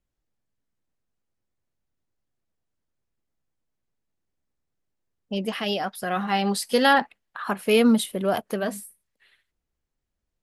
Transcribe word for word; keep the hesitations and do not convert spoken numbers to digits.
هي دي حقيقة بصراحة، هي مشكلة حرفيا مش في الوقت بس.